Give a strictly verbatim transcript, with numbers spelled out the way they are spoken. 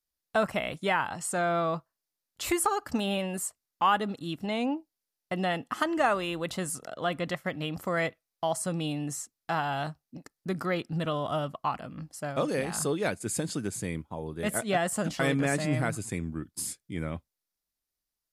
Okay, yeah. So Chuseok means autumn evening. And then Hangawi, which is like a different name for it, also means uh, the great middle of autumn. So Okay, yeah. so yeah, it's essentially the same holiday. It's, yeah, essentially I, I imagine the same. It has the same roots, you know?